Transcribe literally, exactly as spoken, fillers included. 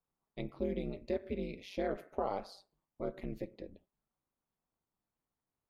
including Deputy Sheriff Price, were convicted.